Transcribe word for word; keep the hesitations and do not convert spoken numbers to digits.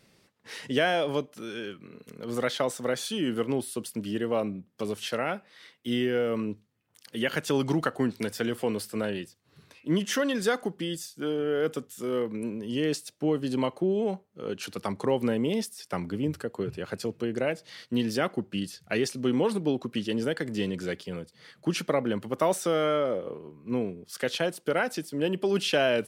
Я вот возвращался в Россию, вернулся, собственно, в Ереван позавчера, и я хотел игру какую-нибудь на телефон установить. Ничего нельзя купить. Этот есть по Ведьмаку, что-то там «Кровная месть», там гвинт какой-то. Я хотел поиграть. Нельзя купить. А если бы можно было купить, я не знаю, как денег закинуть. Куча проблем. Попытался, ну, скачать, спиратить. У меня не получается.